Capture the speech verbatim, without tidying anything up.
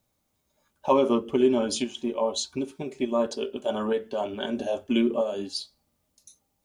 However, Polinos usually are significantly lighter than a red dun and have blue eyes.